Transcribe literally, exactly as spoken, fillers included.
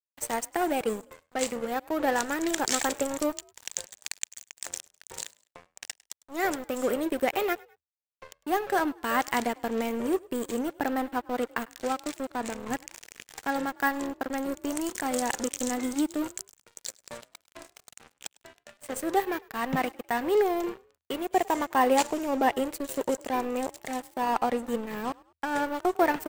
strawberry. By the way, aku udah lama nih gak makan tinggu. Nyam, tinggu ini juga enak. Yang keempat ada permen Yupi. Ini permen favorit aku, aku suka banget. Kalau makan permen Yupi ini kayak bikin lagi gitu. Sesudah makan, mari kita minum. Ini pertama kali aku nyobain susu Ultramilk rasa original. Um, aku kurang suka